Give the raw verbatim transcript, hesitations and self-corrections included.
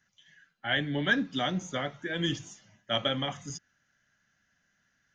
Einen Moment lang sagt er nichts, dabei macht es